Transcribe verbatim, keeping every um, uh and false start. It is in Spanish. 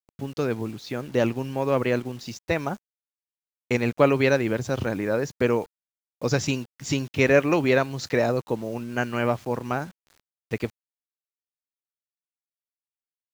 punto de evolución, de algún modo habría algún sistema en el cual hubiera diversas realidades, pero, o sea, sin, sin quererlo hubiéramos creado como una nueva forma de que